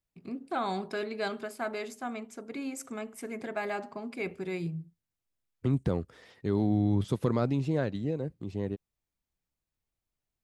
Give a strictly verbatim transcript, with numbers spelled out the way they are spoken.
Então, tô ligando pra saber justamente sobre isso. Como é que você tem trabalhado com o quê por aí? Então, eu sou formado em engenharia, né? Engenharia